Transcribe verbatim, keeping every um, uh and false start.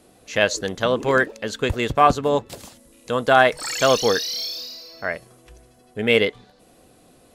chest, then teleport as quickly as possible. Don't die. Teleport. Alright. We made it.